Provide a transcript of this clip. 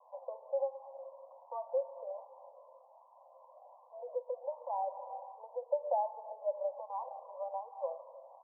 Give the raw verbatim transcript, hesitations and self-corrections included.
negatively charged, negative charge in the generation of levonine salt.